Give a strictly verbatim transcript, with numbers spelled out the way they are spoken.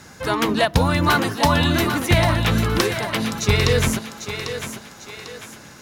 Там для пойманных вольных дел выход через, через